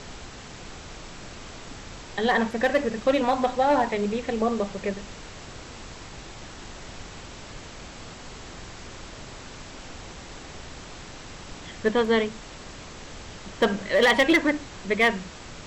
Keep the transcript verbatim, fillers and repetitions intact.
لا انا افتكرتك بتدخلي المطبخ بقى وهتعمليه في المطبخ وكده. بتهزري؟ طب لا شكلك بت- بجد.